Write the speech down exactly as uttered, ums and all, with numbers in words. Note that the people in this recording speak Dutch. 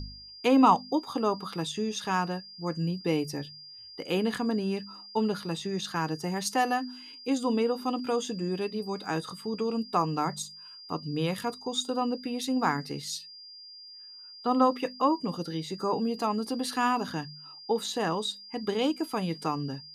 Eenmaal opgelopen glazuurschade wordt niet beter. De enige manier om de glazuurschade te herstellen is door middel van een procedure die wordt uitgevoerd door een tandarts, wat meer gaat kosten dan de piercing waard is. Dan loop je ook nog het risico om je tanden te beschadigen of zelfs het breken van je tanden,